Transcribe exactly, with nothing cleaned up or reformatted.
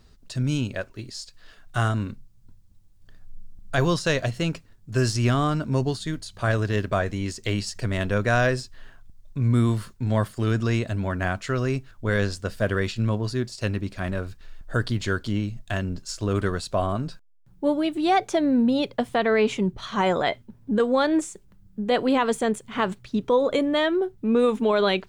to me at least. Um, I will say, I think the Xeon mobile suits piloted by these Ace Commando guys move more fluidly and more naturally, whereas the Federation mobile suits tend to be kind of herky-jerky and slow to respond. Well, we've yet to meet a Federation pilot. The ones that we have a sense have people in them move more like